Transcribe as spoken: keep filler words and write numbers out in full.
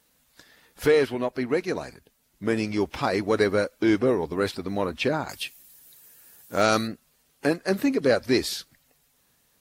Fares will not be regulated, meaning you'll pay whatever Uber or the rest of them want to charge. Um, and, and think about this.